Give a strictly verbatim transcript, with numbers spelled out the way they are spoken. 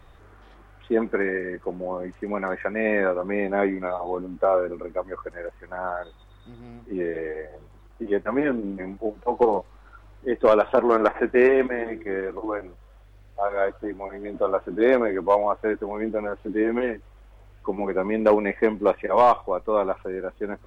siempre, como hicimos en Avellaneda, también hay una voluntad del recambio generacional. Uh-huh. y, eh, y que también un poco esto al hacerlo en la C T M, que Rubén haga este movimiento en la C T M, que podamos hacer este movimiento en la C T M, como que también da un ejemplo hacia abajo a todas las federaciones